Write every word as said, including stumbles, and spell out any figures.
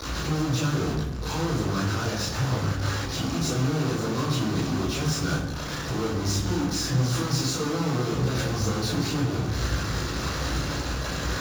Young Johnny, horrible like hot as hell. She eats a million of a monkey with you a chestnut. The way he speaks, his voice is so low that it sounds like too human.